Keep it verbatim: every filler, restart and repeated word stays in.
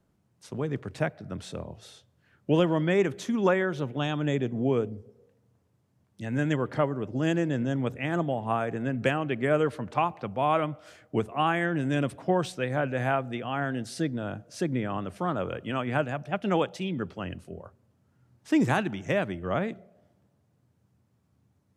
It's the way they protected themselves. Well, they were made of two layers of laminated wood, and then they were covered with linen and then with animal hide and then bound together from top to bottom with iron. And then, of course, they had to have the iron insignia, insignia on the front of it. You know, you had to have, have to know what team you're playing for. Things had to be heavy, right?